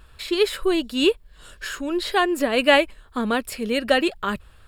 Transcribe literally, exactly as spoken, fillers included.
শেষ হয়ে গিয়ে শুনশান জায়গায় আমার ছেলের গাড়ি আটকে